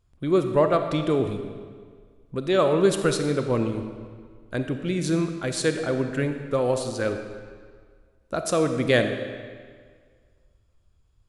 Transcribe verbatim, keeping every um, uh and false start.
We was brought up teetotal, but they are always pressing it upon you. And to please him, I said I would drink the horse's health. That's how it began.